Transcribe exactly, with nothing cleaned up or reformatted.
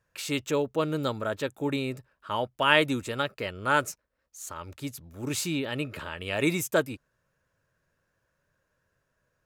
एकशे चौपन्न नंबराच्या कूडींत हांव पांय दिवचें ना केन्नाच. सामकीच बुरशी आनी घाणयारी दिसता ती.